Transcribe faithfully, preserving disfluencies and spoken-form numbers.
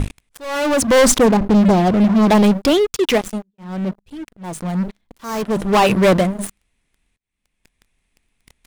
Flora was bolstered up in bed and had on a dainty dressing gown of pink muslin tied with white ribbons.